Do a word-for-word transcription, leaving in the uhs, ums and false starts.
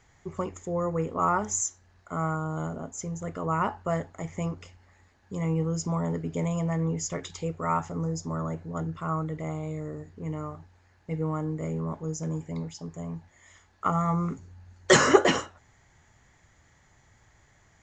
one point four weight loss. Uh, that seems like a lot, but I think, you know, you lose more in the beginning and then you start to taper off and lose more, like one pound a day, or, you know, maybe one day you won't lose anything or something. Um,